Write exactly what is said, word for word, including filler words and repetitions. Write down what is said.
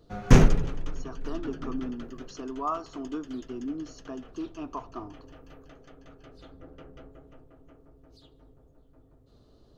Certaines des communes bruxelloises sont devenues des municipalités importantes.